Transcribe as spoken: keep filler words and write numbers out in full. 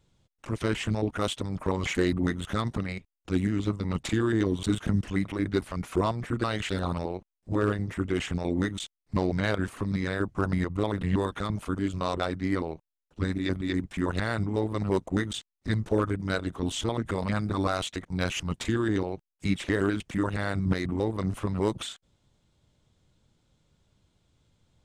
Professional Custom Crocheted Wigs Company. The use of the materials is completely different from traditional. Wearing traditional wigs, no matter from the air permeability or comfort, is not ideal. Lady Adiabe Pure Hand-Woven Hook Wigs. Imported medical silicone and elastic mesh material. Each hair is pure handmade woven from hooks.